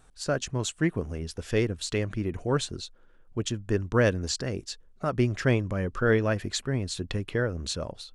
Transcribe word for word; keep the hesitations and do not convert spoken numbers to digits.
Such most frequently is the fate of stampeded horses, which have been bred in the States, not being trained by a prairie life experience to take care of themselves.